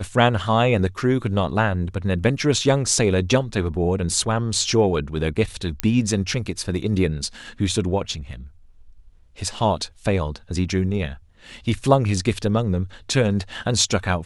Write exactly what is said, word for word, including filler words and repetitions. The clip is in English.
ran high and the crew could not land, but an adventurous young sailor jumped overboard and swam shoreward with a gift of beads and trinkets for the Indians, who stood watching him. His heart failed as he drew near. He flung his gift among them, turned, and struck out